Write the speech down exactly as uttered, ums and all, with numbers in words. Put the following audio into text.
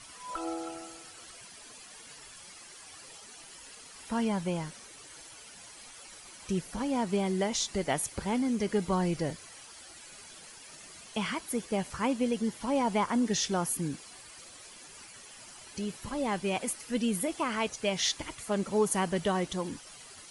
Feuerwehr. Die Feuerwehr löschte das brennende Gebäude. Er hat sich der Freiwilligen Feuerwehr angeschlossen. Die Feuerwehr ist für die Sicherheit der Stadt von großer Bedeutung.